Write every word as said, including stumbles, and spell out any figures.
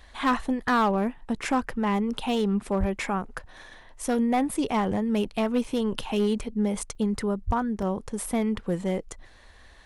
half an hour, a truck man came for her trunk. So Nancy Ellen made everything Kate had missed into a bundle to send with it.